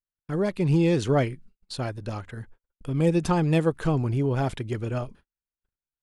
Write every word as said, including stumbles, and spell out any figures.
"I reckon he is right," sighed the doctor, "but may the time never come when he will have to give it up."